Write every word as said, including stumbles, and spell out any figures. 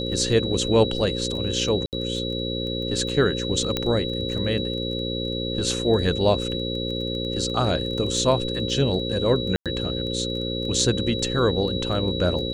His head was well placed on his shoulders. His carriage was upright and commanding, his forehead lofty. His eye, though soft and gentle at ordinary times, was said to be terrible in time of battle.